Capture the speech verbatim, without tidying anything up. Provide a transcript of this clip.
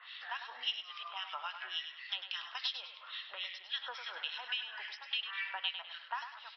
Các hữu nghị giữa Việt Nam và Hoa Kỳ ngày càng phát triển. Đây chính là cơ sở để hai bên cùng xác định và đẩy mạnh hợp tác trong